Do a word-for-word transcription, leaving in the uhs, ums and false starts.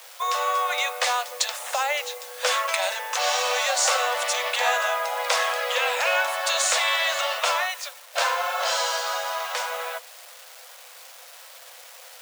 Ooh, you got to fight, gotta pull yourself together. You have to see the light.